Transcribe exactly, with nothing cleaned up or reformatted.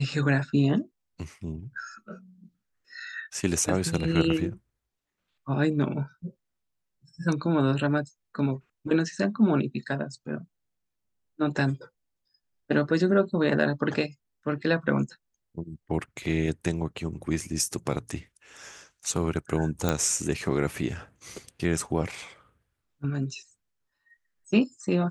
¿De geografía? Ujú. Sí le sabes a la geografía. Así, ay no, son como dos ramas, como, bueno, sí están como unificadas, pero no tanto. Pero pues yo creo que voy a dar, ¿por qué? ¿Por qué la pregunta? Porque tengo aquí un quiz listo para ti sobre preguntas de geografía. ¿Quieres jugar? No manches. Sí, sí,